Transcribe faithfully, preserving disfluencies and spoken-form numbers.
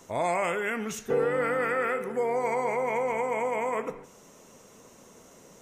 I am scared, Lord.